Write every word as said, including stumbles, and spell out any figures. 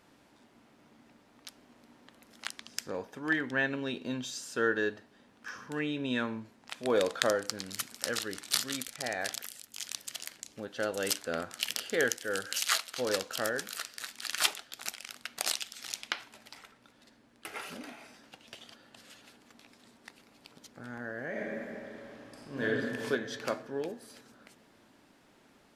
So three randomly inserted premium foil cards in every three packs, which are like the character foil cards. Alright, there's Quidditch Cup rules.